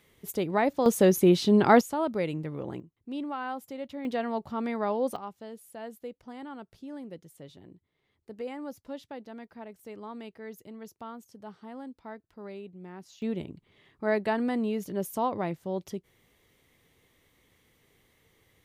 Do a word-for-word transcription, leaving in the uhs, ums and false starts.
The State Rifle Association are celebrating the ruling. Meanwhile, State Attorney General Kwame Raoul's office says they plan on appealing the decision. The ban was pushed by Democratic state lawmakers in response to the Highland Park Parade mass shooting, where a gunman used an assault rifle to